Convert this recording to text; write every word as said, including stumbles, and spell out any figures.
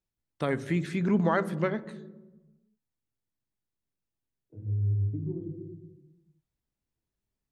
طيب في في جروب معين في دماغك؟ آه، في جروب.